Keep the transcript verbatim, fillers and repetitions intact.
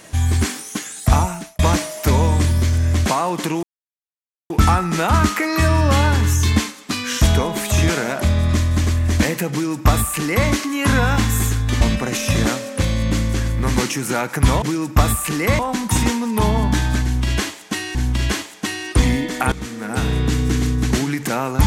А потом поутру она клялась, что вчера это был последний раз. Он прощал, но ночью за окном был последним темно, и она улетала